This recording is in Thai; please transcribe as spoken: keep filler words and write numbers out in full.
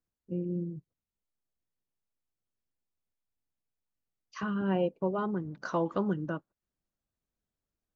อืม ใช่เพราะว่าเหมือนเขาก็เหมือนแบบ